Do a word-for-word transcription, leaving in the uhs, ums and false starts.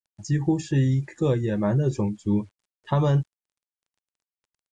几乎是一个野蛮的种族，他们